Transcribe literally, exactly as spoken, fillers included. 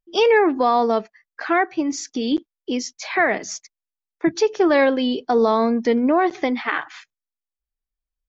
inner wall of Karpinski is terraced, particularly along the northern half.